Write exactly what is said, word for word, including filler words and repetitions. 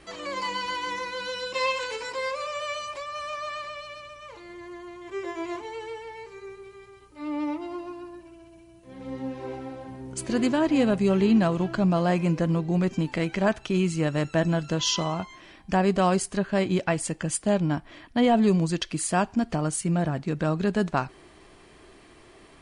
Stradivarijeva violina u rukama legendarnog umetnika i kratke izjave Bernarda Shawa, Davida Oistraha i Isaaca Sterna najavljuju muzički sat na talasima Radio Beograda dva.